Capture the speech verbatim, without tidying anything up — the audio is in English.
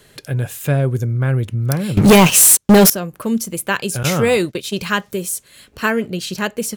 an affair with a married man. Yes. No, so I've come to this. That is ah. true. But she'd had this, apparently she'd had this